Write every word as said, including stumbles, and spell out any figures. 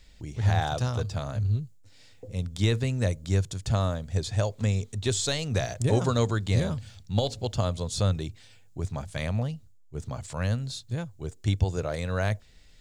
we, we have, have the time. The time. Mm-hmm. And giving that gift of time has helped me, just saying that yeah. over and over again, yeah. multiple times on Sunday with my family, with my friends, yeah. with people that I interact.